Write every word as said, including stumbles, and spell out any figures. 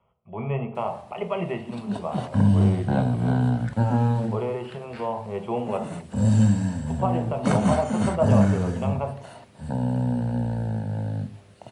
못 내니까 빨리빨리 내시는 분들이 많아요. 월요일 시작하면. 월요일에 쉬는 거 예, 좋은 것 같습니다. 구팔일삼 영화관 쳤던 다녀왔어요. 인왕산